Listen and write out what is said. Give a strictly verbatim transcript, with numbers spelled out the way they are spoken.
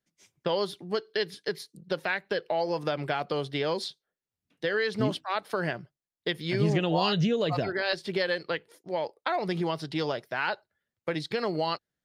Those, what it's it's the fact that all of them got those deals. There is no he, spot for him. If you he's gonna want, want a deal like that, guys to get in, like, well, I don't think he wants a deal like that, but he's gonna want